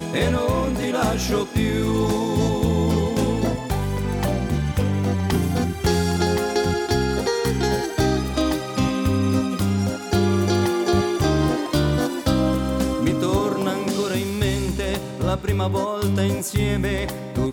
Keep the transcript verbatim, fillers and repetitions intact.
e non ti lascio più. Mi torna ancora in mente la prima volta insieme, tu